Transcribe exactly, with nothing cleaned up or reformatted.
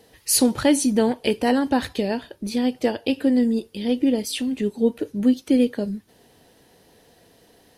Son président est Alain Parker, directeur économie et régulation du groupe Bouygues Telecom.